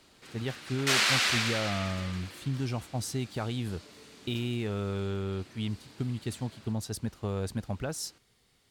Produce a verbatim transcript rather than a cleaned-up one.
C'est-à-dire que quand il y a un film de genre français qui arrive et euh, qu'il y a une petite communication qui commence à se mettre, à se mettre en place,